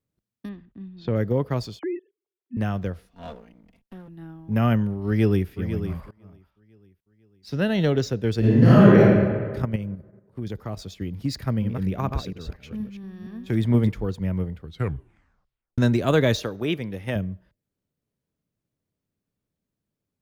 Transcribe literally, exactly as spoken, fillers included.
Mm, mhm. So I go across the street. Now they're following me. Oh no. Now I'm really feeling really, uncomfortable. So then I notice that there's another guy coming who's across the street, and he's coming in the opposite direction. Mhm. So he's moving towards me, I'm moving towards him. And then the other guys start waving to him,